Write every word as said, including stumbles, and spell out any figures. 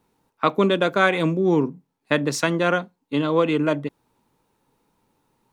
hakkunde Dakar e Mbour hedde Sandiara ina waɗi ladde